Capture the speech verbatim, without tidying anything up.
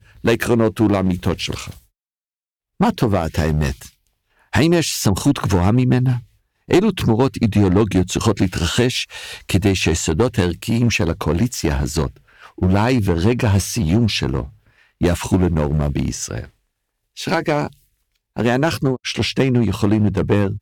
לעקרונות ולאמיתות שלך. מה טובת האמת? האם יש סמכות גבוהה ממנה? אילו תמורות אידיאולוגיות צריכות להתרחש כדי שהיסודות הערכיים של הקואליציה הזאת, אולי ורגע הסיום שלו, יהפכו לנורמה בישראל? שרגע, הרי אנחנו שלושתנו יכולים לדבר